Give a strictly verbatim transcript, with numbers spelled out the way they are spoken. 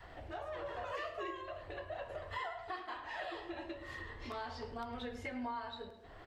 Машет, нам уже все машет.